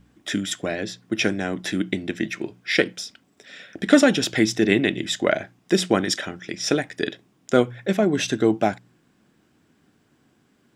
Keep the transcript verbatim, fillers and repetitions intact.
two squares, which are now two individual shapes. Because I just pasted in a new square, this one is currently selected, though if I wish to go back